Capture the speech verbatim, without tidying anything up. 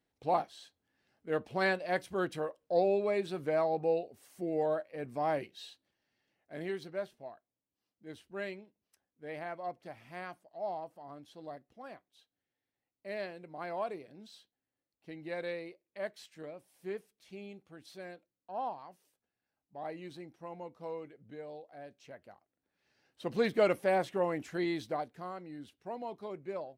Plus, their plant experts are always available for advice. And here's the best part. This spring, they have up to half off on select plants. And my audience can get an extra fifteen percent off by using promo code BILL at checkout. So please go to fast growing trees dot com, use promo code BILL